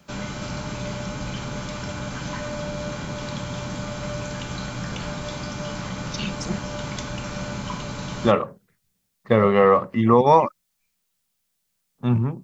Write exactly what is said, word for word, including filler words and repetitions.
Claro, claro, claro. Y luego, ujú,